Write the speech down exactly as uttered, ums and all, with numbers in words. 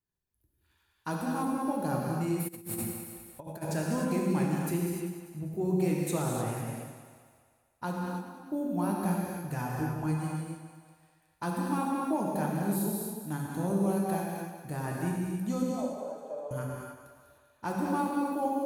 Agụmakwụkwọ ga-abụ n'efu, ọkacha n'oge mmalite bụkwa oge ntọala ya. Agụmakwụkwọ ụmụaka ga-abụ mmanye. Agụmakwụkwọ nka na ụzụ na nke ọrụ aka ga-adị nye onye ọbụla chọrọ ha. Agụmakwụkwọ